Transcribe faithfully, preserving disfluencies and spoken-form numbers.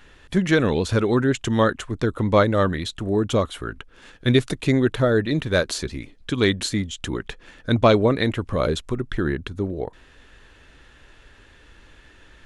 Two generals had orders to march with their combined armies towards Oxford, and if the king retired into that city, to lay siege to it, and by one enterprise put a period to the war.